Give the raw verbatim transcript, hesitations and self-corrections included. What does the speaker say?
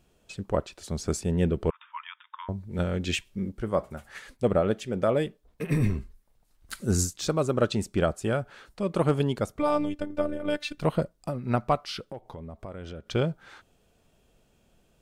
się płaci. To są sesje nie do portfolio, tylko gdzieś prywatne. Dobra, lecimy dalej. Trzeba zebrać inspirację. To trochę wynika z planu i tak dalej, ale jak się trochę napatrzy oko na parę rzeczy,